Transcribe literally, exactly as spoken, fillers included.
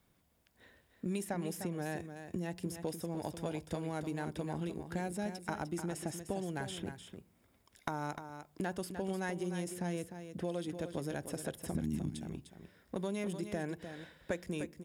My sa musíme nejakým spôsobom otvoriť tomu, aby nám to mohli ukázať a aby sme sa spolu našli. A na to spolunájdenie sa je dôležité pozerať sa srdcom a nie očami. Lebo nevždy ten pekný